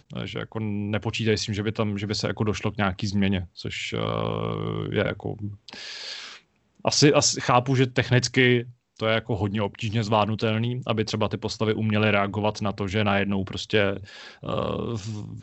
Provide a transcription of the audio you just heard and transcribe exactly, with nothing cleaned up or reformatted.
že jako nepočítají s tím, že by tam, že by se jako došlo k nějaký změně, což uh, je jako asi, asi chápu, že technicky to je jako hodně obtížně zvládnutelný, aby třeba ty postavy uměly reagovat na to, že najednou prostě uh,